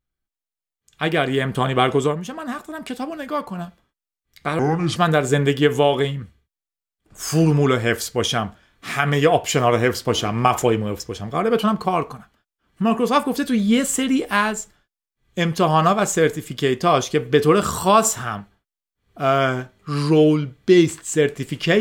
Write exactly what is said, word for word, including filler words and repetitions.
اگر یه امتحانی برگزار میشه من حق دارم کتابو نگاه کنم. قرار نیست من در زندگی واقعیم فرمول حفظ باشم، همه آپشن ها رو حفظ باشم، مفاهیم رو حفظ باشم. قراره بتونم کار کنم. مایکروسافت گفته تو یه سری از امتحانا و سرتیفیکیتاش که به طور خاص هم رول بیسد سرتیفیکیت